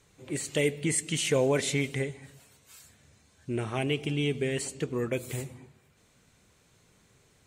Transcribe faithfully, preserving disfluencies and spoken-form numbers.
इस टाइप की इसकी शॉवर शीट है, नहाने के लिए बेस्ट प्रोडक्ट है।